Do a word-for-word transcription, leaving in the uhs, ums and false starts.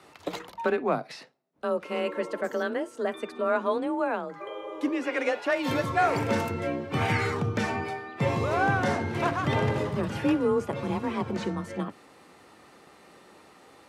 But it works. Okay, Christopher Columbus, let's explore a whole new world. Give me a second to get changed, let's go! There are three rules that whatever happens, you must not